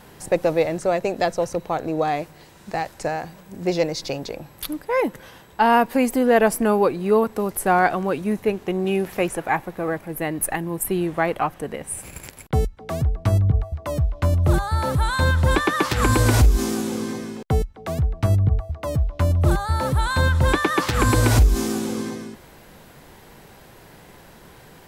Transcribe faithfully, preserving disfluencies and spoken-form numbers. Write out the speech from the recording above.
aspect of it. And so I think that's also partly why that uh, vision is changing. Okay. Uh, please do let us know what your thoughts are and what you think the new face of Africa represents, and we'll see you right after this.